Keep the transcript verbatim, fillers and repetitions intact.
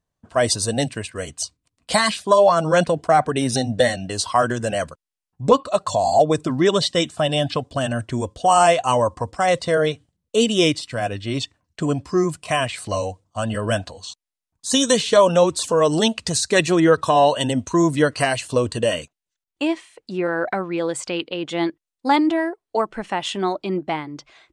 prices and interest rates. Cash flow on rental properties in Bend is harder than ever. Book a call with the Real Estate Financial Planner to apply our proprietary eighty-eight strategies to improve cash flow on your rentals. See the show notes for a link to schedule your call and improve your cash flow today. If you're a real estate agent, lender, or professional in Bend,